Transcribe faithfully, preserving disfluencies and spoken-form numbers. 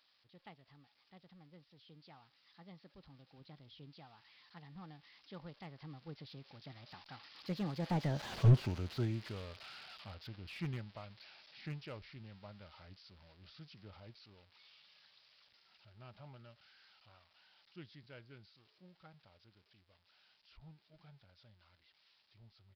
我就带着他们，带着他们认识宣教啊，啊，认识不同的国家的宣教啊，啊，然后呢，就会带着他们为这些国家来祷告。最近我就带着同属的这一个啊，这个训练班，宣教训练班的孩子哦，有十几个孩子哦，啊，那他们呢，啊，最近在认识乌干达这个地方。请问乌干达在哪里？弟兄姊妹，